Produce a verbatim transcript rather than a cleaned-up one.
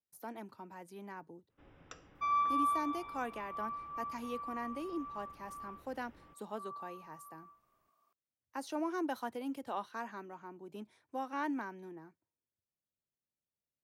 داستان امکان پذیر نبود. نویسنده، کارگردان و تهیه کننده این پادکست هم خودم زوها زوکایی هستم. از شما هم به خاطر اینکه تا آخر همراه هم بودین واقعاً ممنونم.